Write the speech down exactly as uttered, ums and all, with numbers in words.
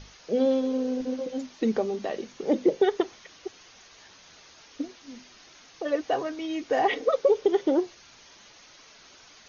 Mm, sin comentarios. Pero está bonita.